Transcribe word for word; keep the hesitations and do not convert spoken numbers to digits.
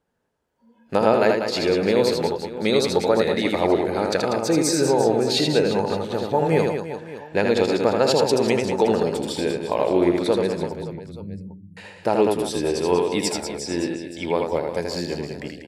拿来几个没有什么没有什么关联的立法委员，他讲啊，这一次哦，我们新人哦，讲荒谬，两个小时半。那像我这个没什么功能的主持人，好了，我也不算没什么，大陆主持的时候一场也是一万块，但是人民币。